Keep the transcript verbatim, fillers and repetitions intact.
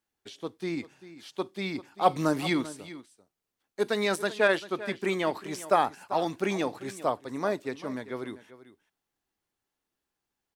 что ты, что ты обновился. Это не означает, что ты принял Христа, а Он принял Христа. Понимаете, о чем я говорю?